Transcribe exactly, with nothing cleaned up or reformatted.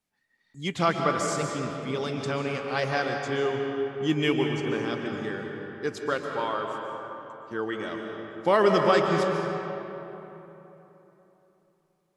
You talked about a sinking feeling, Tony. I had it too. You knew what was going to happen here. It's Brett Favre. Here we go. Favre and the Vikings.